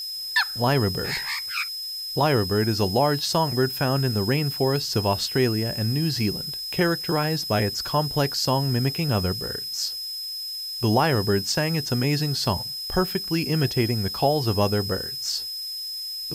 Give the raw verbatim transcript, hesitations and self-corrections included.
Lyrebird. Lyrebird is a large songbird found in the rainforests of Australia and New Zealand, characterized by its complex song mimicking other birds. The lyrebird sang its amazing song, perfectly imitating the calls of other birds.